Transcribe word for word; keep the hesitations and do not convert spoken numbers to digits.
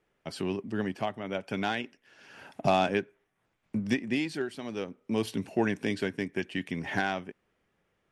So we're going to be talking about that tonight. Uh, it, th- these are some of the most important things I think that you can have